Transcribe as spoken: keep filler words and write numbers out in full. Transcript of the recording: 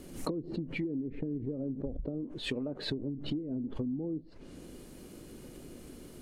constitue un échangeur important sur l'axe routier entre Mons